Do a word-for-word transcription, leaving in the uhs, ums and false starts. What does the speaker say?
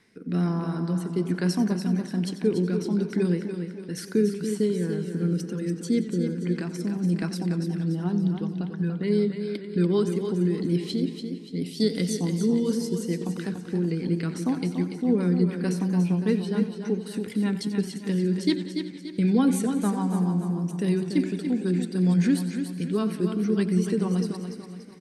Ben, dans cette éducation, on va permettre un petit peu aux garçons de pleurer. Parce que, tu sais, euh, selon le stéréotype, euh, le garçon, les garçons de manière générale ne doivent pas pleurer. Le rose, c'est pour le- les filles. Les filles, elles sont douces, c'est le contraire pour les, les garçons. Et du coup, euh, l'éducation non genrée vient pour supprimer un petit peu ces stéréotypes. Et moi, certains stéréotypes, je trouve justement justes et doivent toujours exister dans la société.